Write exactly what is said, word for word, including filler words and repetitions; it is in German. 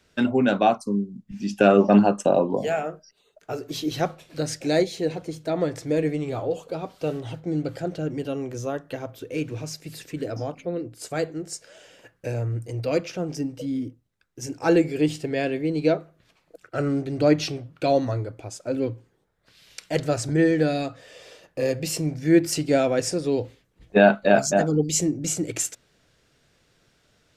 hohen Erwartungen, die ich daran hatte, aber. Ja, also ich, ich habe das Gleiche, hatte ich damals mehr oder weniger auch gehabt. Dann hat mir ein Bekannter mir dann gesagt gehabt, so, ey, du hast viel zu viele Erwartungen. Zweitens, ähm, in Deutschland sind die, sind alle Gerichte mehr oder weniger an den deutschen Gaumen angepasst. Also etwas milder, äh, bisschen würziger, weißt du, so. Ja, ja, Das ist ja. einfach nur ein bisschen, bisschen extra.